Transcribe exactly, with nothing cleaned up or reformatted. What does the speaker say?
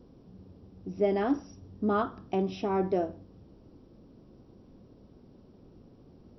Zenas, Marc and Sharde